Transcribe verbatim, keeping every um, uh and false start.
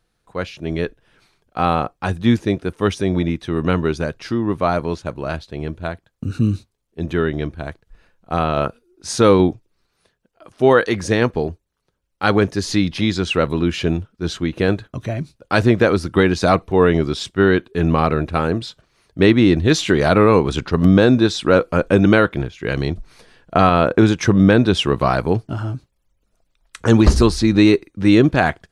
questioning it. Uh, I do think the first thing we need to remember is that true revivals have lasting impact, mm-hmm. enduring impact. Uh, so, for example, I went to see Jesus Revolution this weekend. Okay. I think that was the greatest outpouring of the Spirit in modern times, maybe in history. I don't know. It was a tremendous, re- uh, in American history, I mean. Uh, it was a tremendous revival. Uh-huh. And we still see the the impact